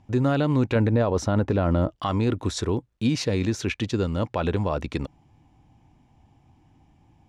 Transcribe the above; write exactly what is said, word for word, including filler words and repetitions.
പതിനാലാം നൂറ്റാണ്ടിന്റെ അവസാനത്തിലാണ് അമീർ ഖുസ്രു ഈ ശൈലി സൃഷ്ടിച്ചതെന്ന് പലരും വാദിക്കുന്നു.